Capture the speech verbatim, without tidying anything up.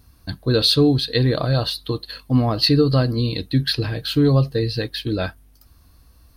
Kuidas show's eri ajastud omavahel siduda nii, et üks läheks sujuvalt teiseks üle?